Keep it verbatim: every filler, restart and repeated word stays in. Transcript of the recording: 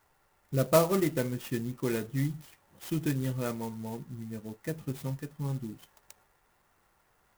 La parole est à Monsieur Nicolas Dhuicq, pour soutenir l'amendement numéro quatre cent quatre-vingt-douze.